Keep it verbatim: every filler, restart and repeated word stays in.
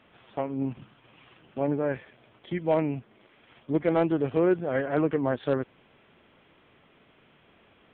Something, as long as I keep on looking under the hood, I, I look at my service